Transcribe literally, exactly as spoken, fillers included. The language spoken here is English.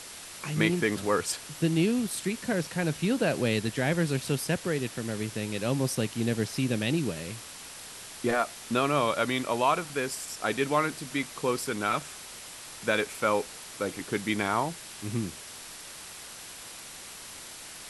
I make mean, things worse. The new streetcars kind of feel that way. The drivers are so separated from everything, it almost like you never see them anyway. Yeah, no, no. I mean, a lot of this, I did want it to be close enough that it felt like it could be now. Mm-hmm.